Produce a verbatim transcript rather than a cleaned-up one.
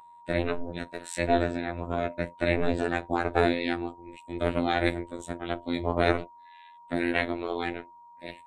Trino, la tercera la llegamos a ver de estreno y ya la cuarta vivíamos en distintos lugares, entonces no la pudimos ver, pero era como bueno, eh,